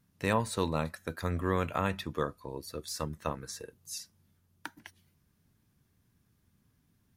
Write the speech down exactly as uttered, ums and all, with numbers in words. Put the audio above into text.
They also lack the congruent eye tubercles of some thomisids.